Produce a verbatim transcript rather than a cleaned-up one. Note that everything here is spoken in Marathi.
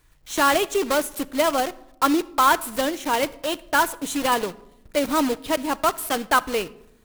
शाळेची बस चुकल्यावर आम्ही पाच जण शाळेत एक तास उशिरा आलो तेव्हा मुख्याध्यापक संतापले.